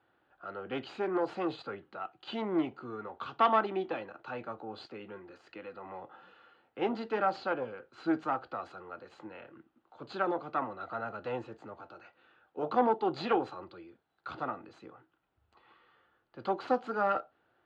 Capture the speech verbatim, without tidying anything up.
あの歴戦の戦士といった筋肉の塊みたいな体格をしているんですけれども、演じてらっしゃるスーツアクターさんがですね、こちらの方もなかなか伝説の方で、岡本二郎さんという方なんですよ。で特撮が